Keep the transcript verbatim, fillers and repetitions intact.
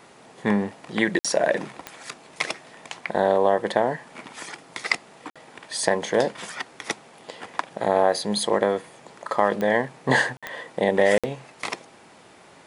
Hmm, you decide. Uh, Larvitar, Sentret, uh, some sort of card there, and a